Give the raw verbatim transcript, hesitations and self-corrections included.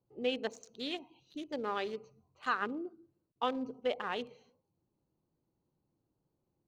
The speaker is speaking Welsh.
neu ddysgu hyd yn oed tan, ond fe aeth.